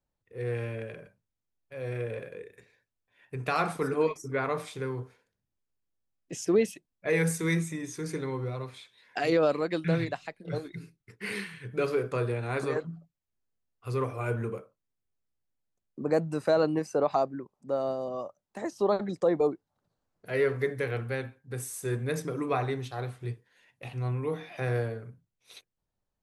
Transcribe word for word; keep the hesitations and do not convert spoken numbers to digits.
آه آه انت عارفه اللي هو ما السويسي. بيعرفش لو. السويسي. ايوه السويسي، السويسي اللي ما بيعرفش. ايوه الراجل ده بيضحكني قوي. ده في ايطاليا، انا عايز اروح. بجد. عايز اروح واقابله بقى. بجد فعلا نفسي اروح اقابله ده. تحسه راجل طيب قوي. ايوه بجد غلبان، بس الناس مقلوبة عليه مش عارف ليه. احنا نروح آه